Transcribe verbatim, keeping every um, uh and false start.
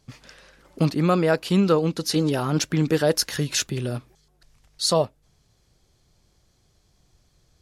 Und immer mehr Kinder unter zehn Jahren spielen bereits Kriegsspiele. So.